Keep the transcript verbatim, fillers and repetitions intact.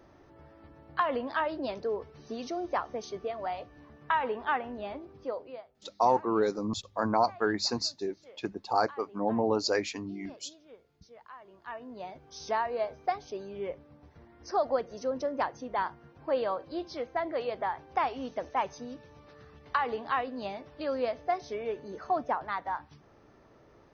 二零二一年度集中缴费时间为二零二零年九月。Algorithms are not very sensitive to the type of normalization used. 至二零二一年十二月三十一日，错过集中征缴期的会有一至三个月的待遇等待期。二零二一年六月三十日以后缴纳的